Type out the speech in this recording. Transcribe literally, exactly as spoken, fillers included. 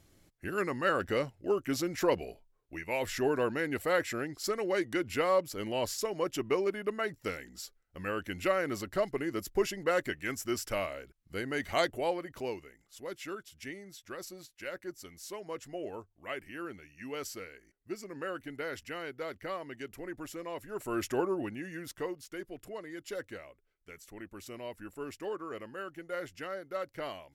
Here in America, work is in trouble. We've offshored our manufacturing, sent away good jobs, and lost so much ability to make things. American Giant is a company that's pushing back against this tide. They make high-quality clothing, sweatshirts, jeans, dresses, jackets, and so much more right here in the U S A. Visit American Giant dot com and get twenty percent off your first order when you use code staple twenty at checkout. That's twenty percent off your first order at American Giant dot com.